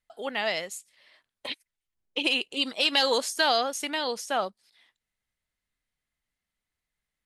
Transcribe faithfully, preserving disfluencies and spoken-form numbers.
una vez. Y, y, y me gustó, sí me gustó.